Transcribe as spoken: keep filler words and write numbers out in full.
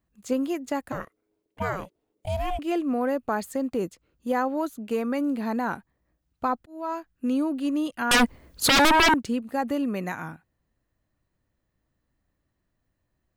ᱡᱮᱜᱮᱫ ᱡᱟᱠᱟᱛ ᱯᱨᱟᱭ ᱤᱨᱟᱹᱞ ᱜᱮᱞ ᱢᱚᱲᱮ ᱯᱟᱨᱥᱮᱱᱴᱮᱡᱽ ᱭᱟᱳᱥ ᱜᱮᱢᱮᱧ ᱜᱷᱟᱱᱟ ᱯᱟᱯᱩᱭᱟ ᱱᱤᱭᱩ ᱜᱤᱱᱤ ᱟᱨ ᱥᱚᱞᱳᱢᱚᱱ ᱰᱷᱤᱯᱜᱟᱫᱮᱞ ᱢᱮᱱᱟᱜᱼᱟ ᱾